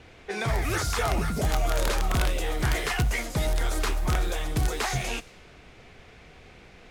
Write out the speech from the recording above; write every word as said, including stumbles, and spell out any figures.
No, for sure.